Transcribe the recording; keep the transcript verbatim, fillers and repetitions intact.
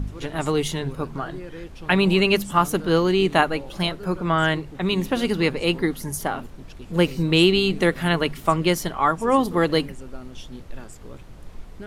an evolution in Pokemon. I mean, do you think it's a possibility that, like, plant Pokemon, I mean, especially because we have egg groups and stuff, like, maybe they're kind of like fungus in our world, where, like,